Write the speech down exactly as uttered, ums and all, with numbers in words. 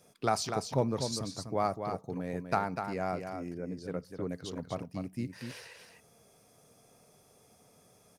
classico, classico Commodore sessantaquattro, sessantaquattro come, come tanti, tanti altri della mia generazione che sono partiti.